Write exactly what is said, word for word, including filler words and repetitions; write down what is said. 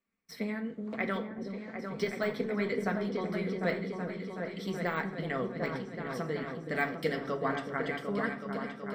fan. I don't, I don't, I don't dislike him the way that some people do, but, but he's not, you know, like somebody that I'm gonna go watch a project for.